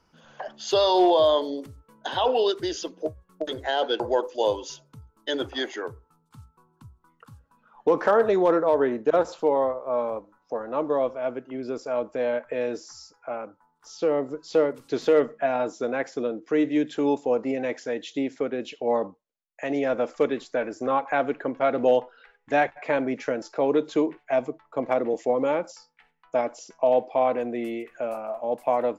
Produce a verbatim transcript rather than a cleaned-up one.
So um, how will it be supporting Avid workflows in the future? Well, currently what it already does for uh, for a number of Avid users out there is uh, serve, serve to serve as an excellent preview tool for D N X H D footage or any other footage that is not Avid compatible. That can be transcoded to Avid compatible formats. That's all part in the uh, all part of